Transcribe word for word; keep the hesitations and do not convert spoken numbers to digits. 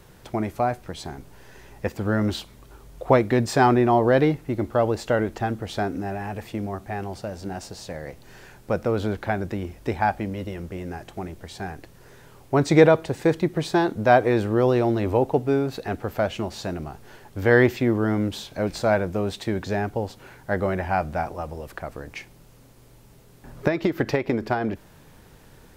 twenty-five percent. If the room's quite good sounding already, you can probably start at ten percent and then add a few more panels as necessary. But those are kind of the, the happy medium, being that twenty percent. Once you get up to fifty percent, that is really only vocal booths and professional cinema. Very few rooms outside of those two examples are going to have that level of coverage. Thank you for taking the time to